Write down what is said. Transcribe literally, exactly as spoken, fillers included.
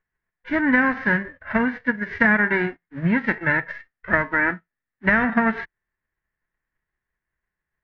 Kim Nelson, host of the Saturday Music Mix program, now hosts